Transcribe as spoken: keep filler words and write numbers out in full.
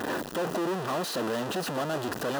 तर करून हांव सगळ्यांचीच मनां जिखतलें